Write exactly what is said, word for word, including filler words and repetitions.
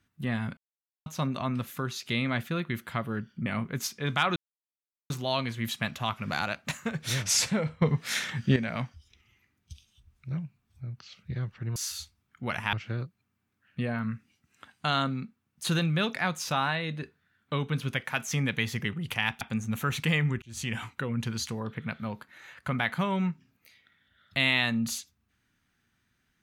Yeah. Thoughts on, on the first game? I feel like we've covered, you know, it's about as long as we've spent talking about it. Yeah. So, you know. No, that's, yeah, pretty much what happened. Yeah. Um. So then Milk Outside opens with a cutscene that basically recaps what happens in the first game, which is, you know, go into the store, picking up milk, come back home, and